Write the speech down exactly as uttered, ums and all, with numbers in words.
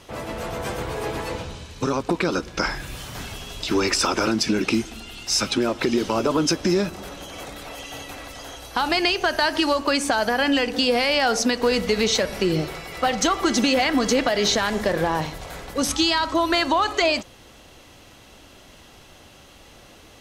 और आपको क्या लगता है कि वो एक साधारण सी लड़की सच में आपके लिए बाधा बन सकती है? हमें नहीं पता कि वो कोई साधारण लड़की है या उसमें कोई दिव्य शक्ति है, पर जो कुछ भी है मुझे परेशान कर रहा है। उसकी आंखों में वो तेज